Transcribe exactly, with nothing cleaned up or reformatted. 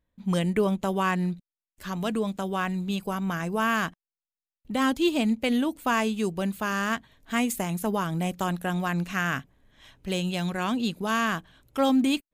เหมือนดวงตะวันคำว่าดวงตะวันมีความหมายว่าดาวที่เห็นเป็นลูกไฟอยู่บนฟ้าให้แสงสว่างในตอนกลางวันค่ะเพลงยังร้องอีกว่ากลมดิก